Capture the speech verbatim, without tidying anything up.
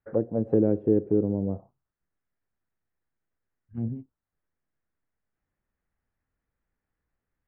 Bak mesela şey yapıyorum ama. Hı hı.